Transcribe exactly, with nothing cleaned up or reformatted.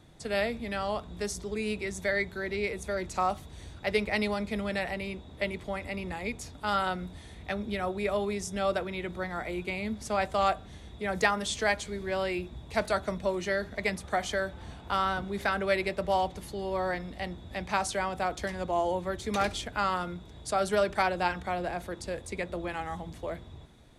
today. You know, this league is very gritty. It's very tough. I think anyone can win at any any point, any night. Um, and, you know, we always know that we need to bring our A game. So I thought, you know, down the stretch, we really kept our composure against pressure. Um, we found a way to get the ball up the floor and, and, and pass around without turning the ball over too much. Um, so I was really proud of that and proud of the effort to, to get the win on our home floor.